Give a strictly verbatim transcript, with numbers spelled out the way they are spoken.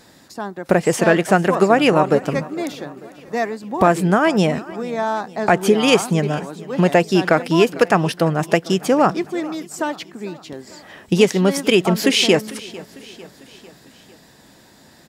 Профессор Александров говорил об этом. Познание отелеснено. Мы такие, как есть, потому что у нас такие тела. Если мы встретим существ,